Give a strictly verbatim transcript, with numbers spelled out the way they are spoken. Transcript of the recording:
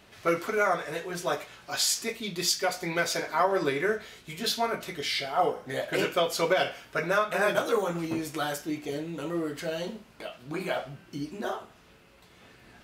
But I put it on and it was like a sticky, disgusting mess. An hour later, you just want to take a shower because yeah, it felt so bad. But now, and another one we used last weekend, remember we were trying? We got eaten up.